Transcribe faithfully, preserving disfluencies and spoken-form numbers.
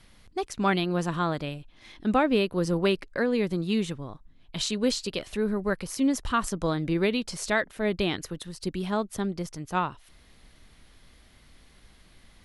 Next morning was a holiday, and Barbier was awake earlier than usual, as she wished to get through her work as soon as possible and be ready to start for a dance which was to be held some distance off.